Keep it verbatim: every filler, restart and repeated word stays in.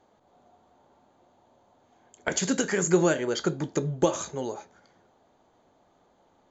а че ты так разговариваешь как будто бахнула